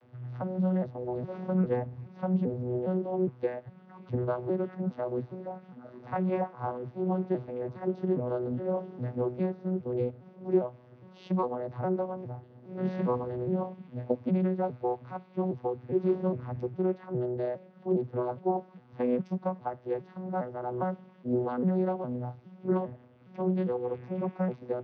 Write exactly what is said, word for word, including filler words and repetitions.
삼전의 성공은 현재 삼십구 년 넘게 김밥으로 충치하고 있습니다. 자기의 아흔 번째 생일 잔치를 열었는데요. 네, 여기에 쓴 돈이 무려 십억 원에 달한다고 합니다. 이 십억 원에는요, 네, 코끼리를 잡고 각종 소돼지 이런 가축들을 잡는데 돈이 들어갔고 생일 축하 파티에 참가한 사람만 이만 명이라고 합니다. 물론 경제적으로 풍족한 시대였